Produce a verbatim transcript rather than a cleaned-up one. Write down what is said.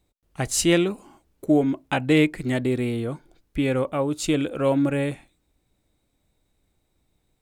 Achiel kuom adek nyadiriyo, piero auchiel romre